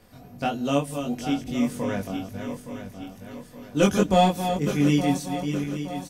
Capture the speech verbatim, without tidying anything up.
That love will keep you forever. Look above if you need it.